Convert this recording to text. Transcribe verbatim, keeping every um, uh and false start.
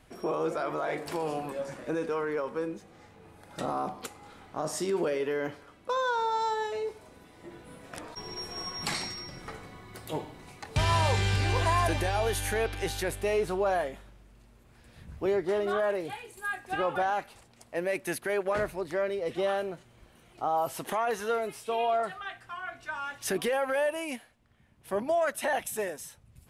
Close, I'm like, boom, and the door reopens. Uh, I'll see you later. Bye! Oh. Oh, the Dallas trip is just days away. We are getting ready to go back and make this great, wonderful journey again. Uh, surprises are in store. So get ready for more Texas.